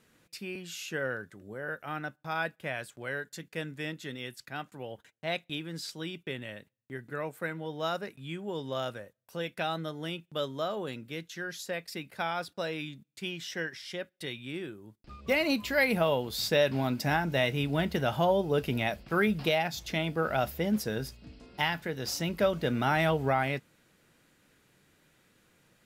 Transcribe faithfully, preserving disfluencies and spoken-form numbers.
T-shirt, wear it on a podcast, wear it to convention. It's comfortable. Heck, even sleep in it. Your girlfriend will love it. You will love it. Click on the link below and get your sexy cosplay t-shirt shipped to you. Danny Trejo said one time that he went to the hole looking at three gas chamber offenses after the Cinco de Mayo riot.